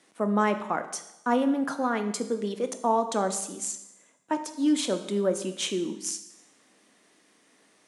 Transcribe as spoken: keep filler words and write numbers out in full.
For my part, I am inclined to believe it all Darcy's, but you shall do as you choose."